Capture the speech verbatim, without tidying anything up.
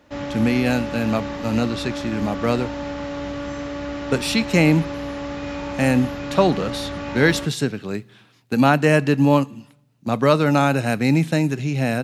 to me and, and my, another sixty to my brother. But she came and told us very specifically that my dad didn't want my brother and I to have anything that he had.